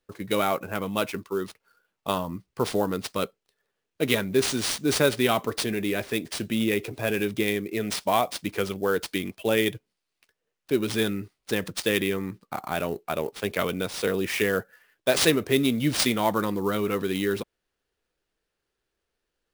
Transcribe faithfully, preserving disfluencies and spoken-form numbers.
could go out and have a much improved um, performance. But again, this is this has the opportunity, I think, to be a competitive game in spots because of where it's being played. If it was in Sanford Stadium, I don't I don't think I would necessarily share that same opinion. You've seen Auburn on the road over the years.